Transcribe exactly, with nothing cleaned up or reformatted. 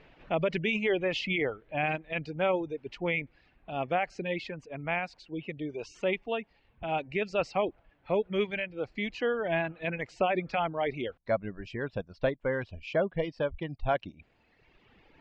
uh, but to be here this year and, and to know that between uh, vaccinations and masks, we can do this safely, uh, gives us hope. Hope moving into the future and, and an exciting time right here. Governor Beshear said the state fair is a showcase of Kentucky.